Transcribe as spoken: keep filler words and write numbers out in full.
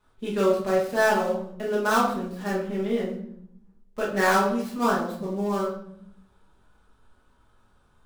He goes by saddle, and the mountains hem him in, but now he smiles the more.